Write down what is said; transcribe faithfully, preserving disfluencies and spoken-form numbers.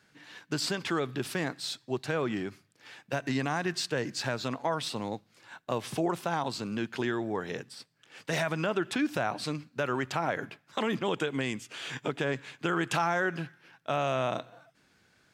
The Center of Defense will tell you that the United States has an arsenal of four thousand nuclear warheads. They have another two thousand that are retired. I don't even know what that means, okay? They're retired. Uh,